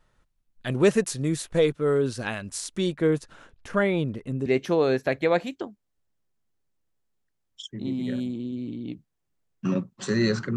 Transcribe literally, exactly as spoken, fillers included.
And with its newspapers and speakers trained in the... De hecho, está aquí abajito. Sí, y... No, sí, es que